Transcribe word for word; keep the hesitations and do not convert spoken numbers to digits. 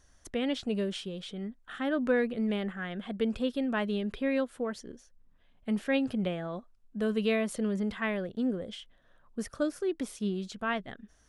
Spanish negotiation, Heidelberg and Mannheim had been taken by the imperial forces, and Frankendale, though the garrison was entirely English, was closely besieged by them.